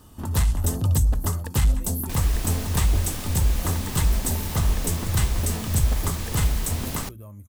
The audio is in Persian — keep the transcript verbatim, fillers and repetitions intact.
جدا میکنه.